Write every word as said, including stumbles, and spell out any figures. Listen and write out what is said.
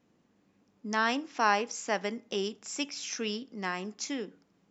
nine five seven eight six three nine two